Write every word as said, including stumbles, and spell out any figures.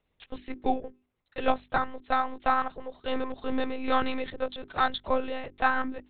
יש פה סיפור, לא סתם מוצר, מוצר אנחנו מוכרים ומוכרים במיליונים יחידות של קראנץ' כל טעם.